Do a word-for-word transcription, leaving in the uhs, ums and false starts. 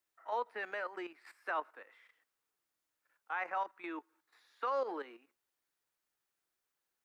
ultimately selfish. I help you solely